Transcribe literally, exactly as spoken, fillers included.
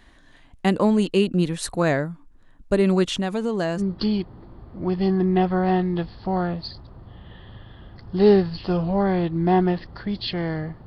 and only eight meters square, but in which nevertheless, deep within the never end of forest, lives the horrid mammoth creature.